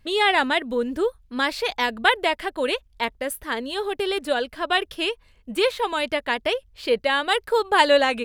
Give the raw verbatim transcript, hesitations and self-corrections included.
আমি আর আমার বন্ধু মাসে একবার দেখা করে একটা স্থানীয় হোটেলে জলখাবার খেয়ে যে সময়টা কাটাই সেটা আমার খুব ভালো লাগে।